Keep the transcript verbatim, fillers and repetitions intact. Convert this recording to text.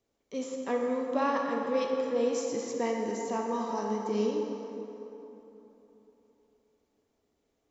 Is Aruba a great place to spend the summer holiday?